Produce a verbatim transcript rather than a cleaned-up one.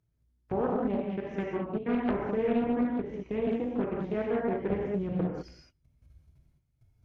Bosnia y Herzegovina posee una presidencia colegiada de tres miembros.